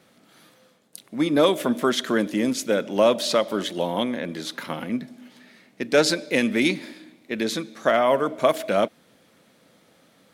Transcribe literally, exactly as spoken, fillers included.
We know from First Corinthians that love suffers long and is kind. It doesn't envy. It isn't proud or puffed up.